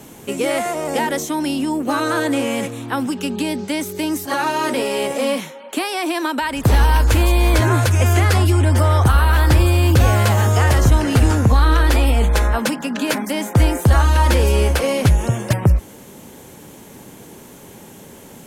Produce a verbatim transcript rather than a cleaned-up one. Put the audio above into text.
Yeah, gotta show me you want it, and we could get this thing started. Yeah. Can you hear my body talking? It's telling you to go all in. Yeah, gotta show me you want it, and we could get this thing started. Yeah.